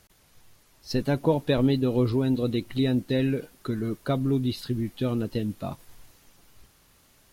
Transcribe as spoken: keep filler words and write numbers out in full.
Cet accord permet de rejoindre des clientèles que le câblodistributeur n'atteint pas.